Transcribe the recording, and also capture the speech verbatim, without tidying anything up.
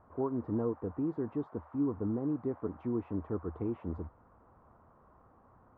Important to note that these are just a few of the many different Jewish interpretations of